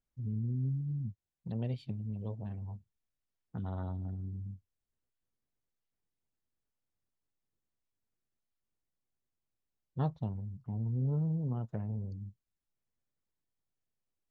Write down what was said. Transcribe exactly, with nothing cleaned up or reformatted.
อืมยังไม่ได้เขียนในโลกอะไรนะครับอ่าน่าจะอืมน่าจะ